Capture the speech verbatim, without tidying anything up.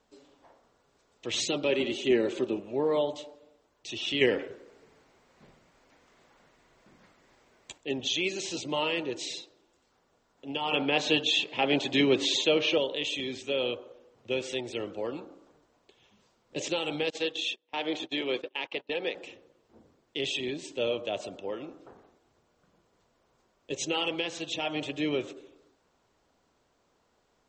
for somebody to hear, for the world to hear. In Jesus' mind, it's not a message having to do with social issues, though those things are important. It's not a message having to do with academic issues, though that's important. It's not a message having to do with